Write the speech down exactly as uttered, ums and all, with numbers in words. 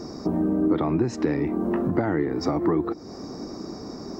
But on this day, barriers are broken.